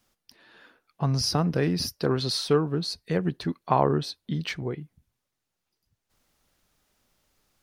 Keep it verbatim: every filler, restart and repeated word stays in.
On Sundays there is a service every two hours each way.